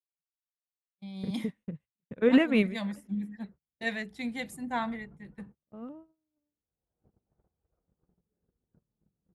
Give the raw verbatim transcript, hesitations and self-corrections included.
İii, Öyle bak bunu miymiş? biliyormuşsun mesela. Evet, çünkü hepsini tamir ettirdim. A!